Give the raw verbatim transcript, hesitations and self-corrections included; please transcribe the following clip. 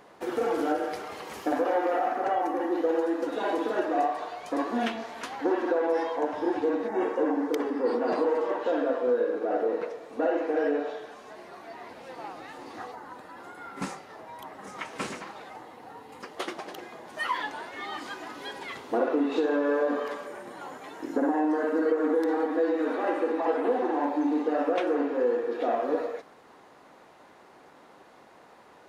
En vooral de achteraan denk ik dan weer interessante strijdplaats. Want die wordt dan als drie van toer over de te komen. Nou, vooralsnog zijn dat uh, bij de bijrijders. Maar het is uh, de man met nummer tweehonderdnegenenvijftig, Mark Wolderman, die zit daar bij te staan.